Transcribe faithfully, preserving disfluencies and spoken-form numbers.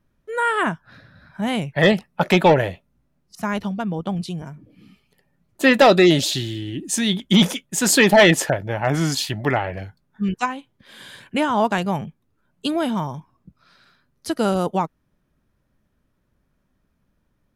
那，哎哎啊，结果嘞，三个同伴没动静啊。这到底是是一一是睡太沉了，还是醒不来了？唔知。你好，我跟你讲，因为哈，这个哇。